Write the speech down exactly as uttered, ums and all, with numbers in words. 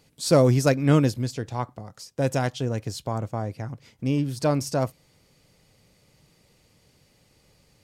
So he's like known as Mister Talkbox. That's actually like his Spotify account. And he's done stuff.